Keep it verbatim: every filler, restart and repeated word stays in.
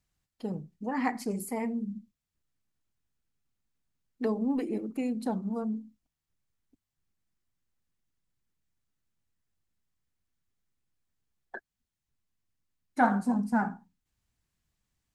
kiểu rất là hạn chế xem. Đúng, bị yếu tim chuẩn luôn. Chuẩn chuẩn chuẩn.